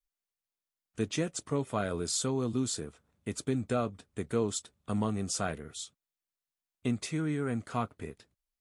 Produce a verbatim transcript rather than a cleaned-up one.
The jet's profile is so elusive, it's been dubbed the Ghost among insiders. Interior and cockpit.